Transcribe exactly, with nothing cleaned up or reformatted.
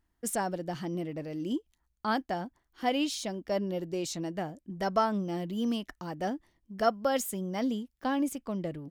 ಸಾವಿರದ ಹನ್ನೆರಡರಲ್ಲಿ, ಆತ ಹರೀಶ್ ಶಂಕರ್ ನಿರ್ದೇಶನದ ದಬಾಂಗ್‌ನ ರೀಮೇಕ್ ಆದ ಗಬ್ಬರ್ ಸಿಂಗ್‌ನಲ್ಲಿ ಕಾಣಿಸಿಕೊಂಡರು.